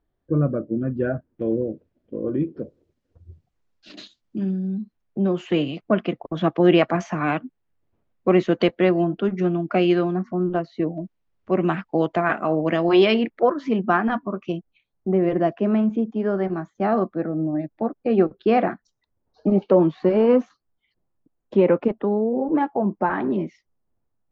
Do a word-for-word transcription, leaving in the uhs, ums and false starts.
Con las vacunas ya todo, todo listo. Mm, no sé, cualquier cosa podría pasar. Por eso te pregunto, yo nunca he ido a una fundación por mascota. Ahora voy a ir por Silvana porque de verdad que me ha insistido demasiado, pero no es porque yo quiera. Entonces, quiero que tú me acompañes.